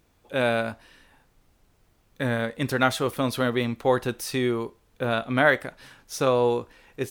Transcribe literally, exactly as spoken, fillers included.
uh, uh, international films were being imported to uh, America. So it's